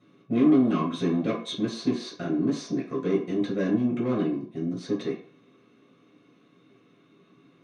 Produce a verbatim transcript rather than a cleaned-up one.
Newman Noggs inducts Missus and Miss Nickleby into their new dwelling in the city.